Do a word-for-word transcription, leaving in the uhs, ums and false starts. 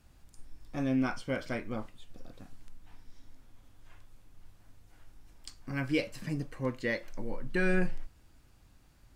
And then that's where it's like, well, just put that down. And I've yet to find a project I want to do.